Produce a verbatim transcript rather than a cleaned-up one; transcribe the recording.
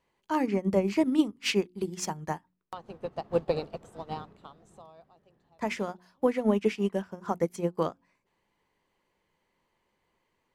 二人的任命是理想的。他说，我认为这是一个很好的结果。